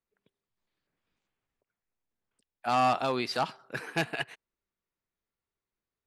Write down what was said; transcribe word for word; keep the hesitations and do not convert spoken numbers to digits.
آه أوي صح؟